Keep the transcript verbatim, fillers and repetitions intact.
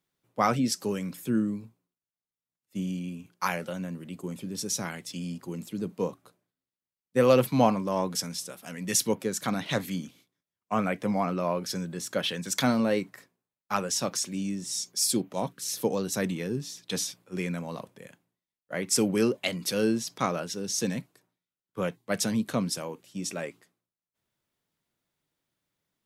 while he's going through the island and really going through the society, going through the book, there are a lot of monologues and stuff. I mean, this book is kind of heavy on like the monologues and the discussions. It's kind of like Aldous Huxley's soapbox for all his ideas, just laying them all out there, right? So Will enters Pal as a cynic, but by the time he comes out, he's like,